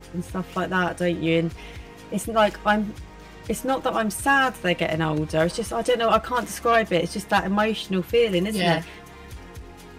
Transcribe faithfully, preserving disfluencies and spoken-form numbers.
and stuff like that, don't you? And it's like I'm it's not that I'm sad they're getting older, it's just I don't know, I can't describe it, it's just that emotional feeling, isn't yeah. it?